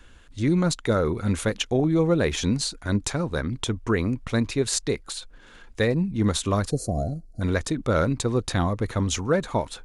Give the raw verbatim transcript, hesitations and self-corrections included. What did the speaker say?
You must go and fetch all your relations and tell them to bring plenty of sticks. Then you must light a fire and let it burn till the tower becomes red hot.